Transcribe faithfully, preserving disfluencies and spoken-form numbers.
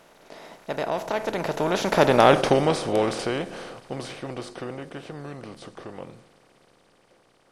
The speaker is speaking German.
Er beauftragte den katholischen Kardinal Thomas Wolsey, um sich um das königliche Mündel zu kümmern.